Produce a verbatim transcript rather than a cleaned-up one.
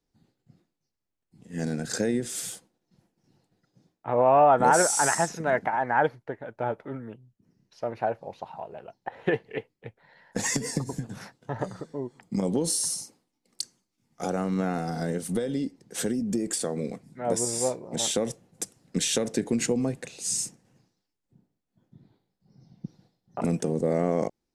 يعني انا خايف. هو اه انا عارف، انا بس حاسس انك انا عارف انت انت هتقول مين، بس انا مش عارف هو صح ولا لا. ما بص، انا ما في بالي فريق دي اكس عموما، ما بس بالظبط مش آه. شرط. مش شرط يكون شون مايكلز. ما انت بقى